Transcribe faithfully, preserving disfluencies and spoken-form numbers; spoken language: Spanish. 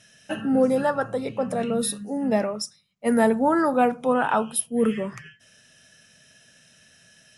Murió en la batalla contra los húngaros, en algún lugar por Augsburgo.